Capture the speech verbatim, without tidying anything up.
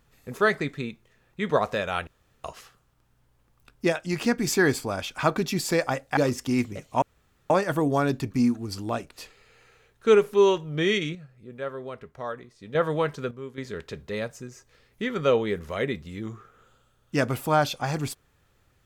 And frankly, Pete, you brought that on yourself. Yeah, you can't be serious, Flash. How could you say I you guys gave me? All, all I ever wanted to be was liked. Could have fooled me. You never went to parties. You never went to the movies or to dances, even though we invited you. Yeah, but Flash, I had respect